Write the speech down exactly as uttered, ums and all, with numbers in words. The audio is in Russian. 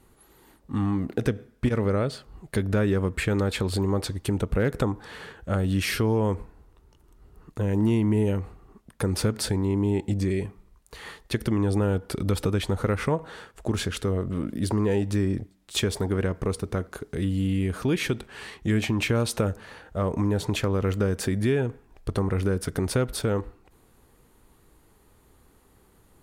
Это первый раз, когда я вообще начал заниматься каким-то проектом, еще не имея концепции, не имея идеи. Те, кто меня знают достаточно хорошо, в курсе, что из меня идеи, честно говоря, просто так и хлыщут. И очень часто у меня сначала рождается идея, потом рождается концепция,